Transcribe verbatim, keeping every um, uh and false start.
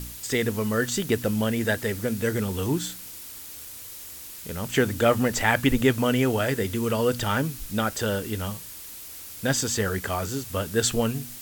state of emergency, get the money that they've they're going to lose. You know, I'm sure the government's happy to give money away. They do it all the time, not to, you know, necessary causes, but this one